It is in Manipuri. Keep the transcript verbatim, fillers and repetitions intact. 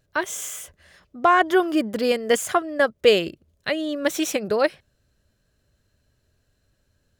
ꯑꯁ! ꯕꯥꯊꯔꯨꯝꯒꯤ ꯗ꯭ꯔꯦꯟꯗ ꯁꯝ ꯅꯞꯄꯦ꯫ ꯑꯩ ꯃꯁꯤ ꯁꯦꯡꯗꯣꯛꯑꯣꯏ꯫